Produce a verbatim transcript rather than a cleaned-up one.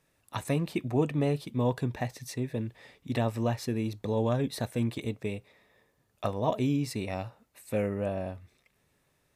I think it would make it more competitive and you'd have less of these blowouts. I think it'd be a lot easier for uh,